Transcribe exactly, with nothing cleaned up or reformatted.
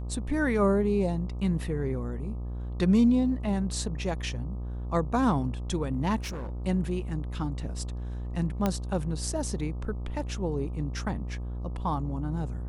Superiority and inferiority, dominion and subjection, are bound to a natural envy and contest, and must of necessity perpetually entrench upon one another.